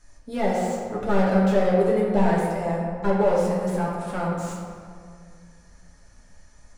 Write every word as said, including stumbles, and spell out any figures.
Yes, replied Andrea with an embarrassed air, I was in the south of France.